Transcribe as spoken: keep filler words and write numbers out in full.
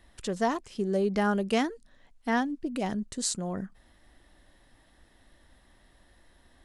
After that, he lay down again and began to snore.